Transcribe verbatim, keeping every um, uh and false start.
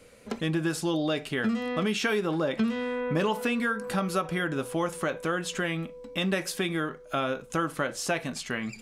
into this little lick here. Let me show you the lick. Middle finger comes up here to the fourth fret, third string. Index finger, uh, third fret, second string.